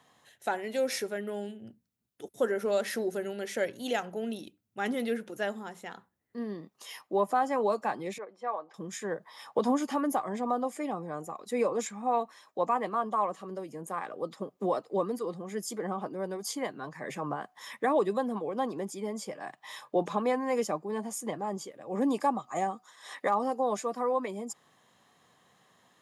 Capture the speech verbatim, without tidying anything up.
反正就十分钟或者说十五分钟的事儿，一两公里完全就是不在话下。嗯，我发现我感觉是，你像我的同事，我同事他们早上上班都非常非常早，就有的时候我八点半到了，他们都已经在了。我同我我们组的同事基本上很多人都是七点半开始上班，然后我就问他们，我说那你们几点起来？我旁边的那个小姑娘她四点半起来，我说你干嘛呀？然后她跟我说，她说我每天